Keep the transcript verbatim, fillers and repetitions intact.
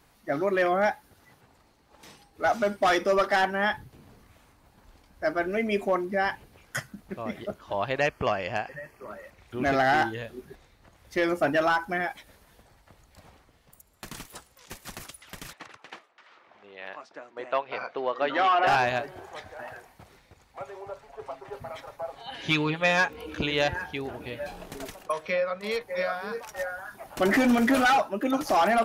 อย่างรวดเร็วฮะแล้วไปปล่อยตัวประกันนะฮะแต่มันไม่มีคนใช่ไหมก็ขอให้ได้ปล่อยฮะนั่นแหละเชิงสัญลักษณ์นะฮะเนี่ยไม่ต้องเห็นตัวก็ย่อได้ฮะคิวใช่ไหมฮะเคลียร์คิวโอเคโอเคตอนนี้เคลียร์มันขึ้นมันขึ้นแล้วมันขึ้นลูกศรให้เรา